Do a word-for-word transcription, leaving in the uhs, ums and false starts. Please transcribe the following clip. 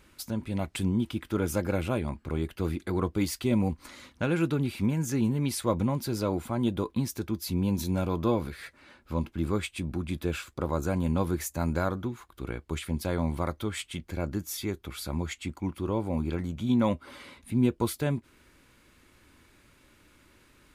Wstępie na czynniki, które zagrażają projektowi europejskiemu. Należy do nich między innymi słabnące zaufanie do instytucji międzynarodowych. Wątpliwości budzi też wprowadzanie nowych standardów, które poświęcają wartości, tradycje, tożsamości kulturową i religijną w imię postępu.